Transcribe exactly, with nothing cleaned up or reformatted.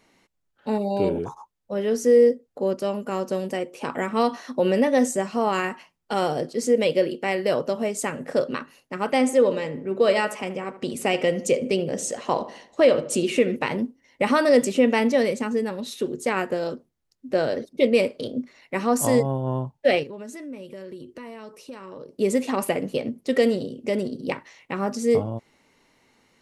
哦，对，我就是国中、高中在跳，然后我们那个时候啊，呃，就是每个礼拜六都会上课嘛，然后但是我们如果要参加比赛跟检定的时候，会有集训班，然后那个集训班就有点像是那种暑假的的训练营，然后是，哦，对，我们是每个礼拜要跳，也是跳三天，就跟你跟你一样，然后就是。哦